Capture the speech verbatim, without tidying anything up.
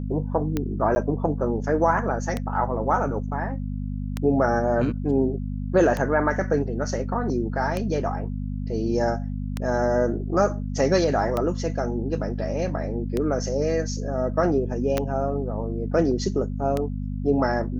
cũng không gọi là cũng không cần phải quá là sáng tạo hoặc là quá là đột phá, nhưng mà ừ. với lại thật ra marketing thì nó sẽ có nhiều cái giai đoạn, thì uh, nó sẽ có giai đoạn là lúc sẽ cần những cái bạn trẻ, bạn kiểu là sẽ uh, có nhiều thời gian hơn, rồi có nhiều sức lực hơn, nhưng mà